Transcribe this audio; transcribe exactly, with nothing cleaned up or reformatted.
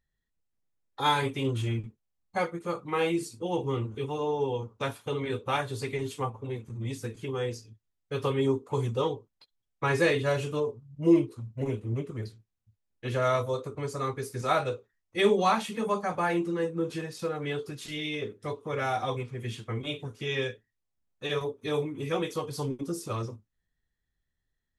Ah, entendi. Cara, porque- mas, ô, mano, eu vou. Tá ficando meio tarde, eu sei que a gente marcou uma entrevista aqui, mas eu tô meio corridão. Mas é, já ajudou muito, muito, muito mesmo. Eu já vou estar começando uma pesquisada. Eu acho que eu vou acabar indo na- no direcionamento de procurar alguém para investir para mim, porque eu, eu realmente sou uma pessoa muito ansiosa.